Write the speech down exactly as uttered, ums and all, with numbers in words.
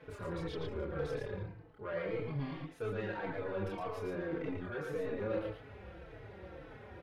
the conversations with the person, right? Mm-hmm. So then I go and talk to them in person, and they're like,